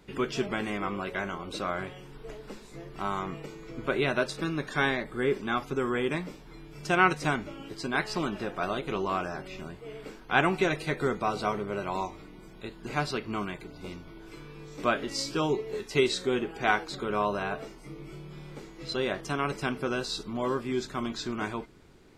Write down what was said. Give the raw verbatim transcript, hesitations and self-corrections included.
butchered my name. I'm like, I know, I'm sorry. Um, but yeah, that's been the Kayak Grape. Now for the rating. ten out of ten. It's an excellent dip. I like it a lot, actually. I don't get a kick or a buzz out of it at all. It has like no nicotine. But it's still, it tastes good, it packs good, all that. So yeah, ten out of ten for this. More reviews coming soon, I hope.